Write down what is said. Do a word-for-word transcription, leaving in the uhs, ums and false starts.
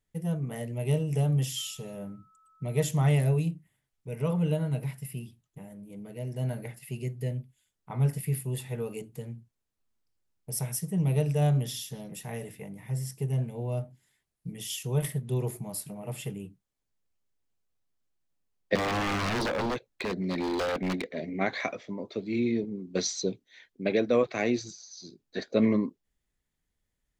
كده م- المجال ده مش ما جاش معايا قوي، بالرغم ان انا نجحت فيه. يعني المجال ده أنا نجحت فيه جدا، عملت فيه فلوس حلوة جدا. بس حسيت المجال ده مش مش عارف، يعني حاسس كده ان هو مش واخد دوره في مصر، معرفش ليه. آه، عايز أقول لك إن المج... معاك حق في النقطة دي. بس المجال دوت عايز تهتم